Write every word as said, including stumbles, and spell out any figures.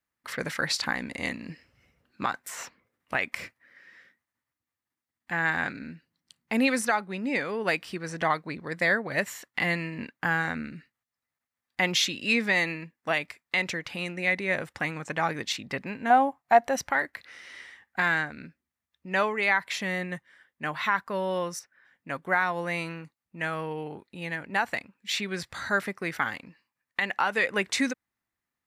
for the first time in months. Like, um, and he was a dog we knew, like he was a dog we were there with. And, um, and she even like entertained the idea of playing with a dog that she didn't know at this park. Um, no reaction, no hackles, no growling, no, you know, nothing. She was perfectly fine. And other, like to the